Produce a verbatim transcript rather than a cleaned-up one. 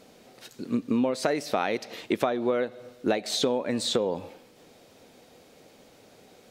more satisfied if I were like so and so.